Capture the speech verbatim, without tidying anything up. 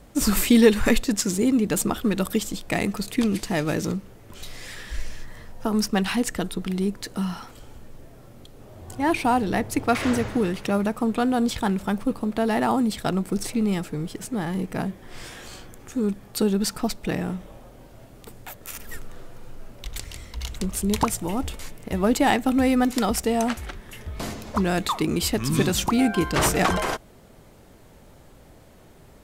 So viele Leute zu sehen, die das machen, mit doch richtig geilen Kostümen teilweise. Warum ist mein Hals gerade so belegt? Oh. Ja, schade. Leipzig war schon sehr cool. Ich glaube, da kommt London nicht ran. Frankfurt kommt da leider auch nicht ran, obwohl es viel näher für mich ist. Na, egal. Du, so, du bist Cosplayer. Funktioniert das Wort? Er wollte ja einfach nur jemanden aus der Nerd-Ding. Ich schätze, für das Spiel geht das, ja.